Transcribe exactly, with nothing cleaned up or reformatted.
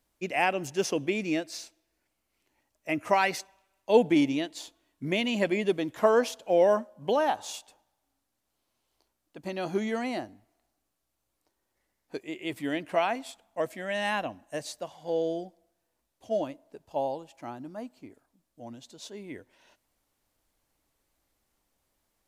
Adam's disobedience and Christ's obedience, many have either been cursed or blessed, depending on who you're in. If you're in Christ or if you're in Adam. That's the whole point that Paul is trying to make here, want us to see here.